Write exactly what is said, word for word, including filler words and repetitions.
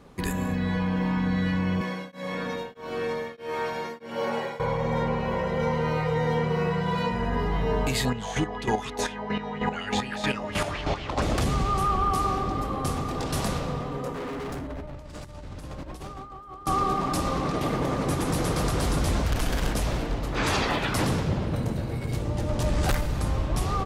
Is een zoektocht naar zichzelf.